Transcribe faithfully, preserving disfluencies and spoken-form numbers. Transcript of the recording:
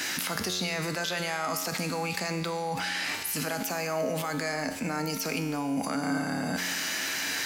Faktycznie wydarzenia ostatniego weekendu zwracają uwagę na nieco inną e,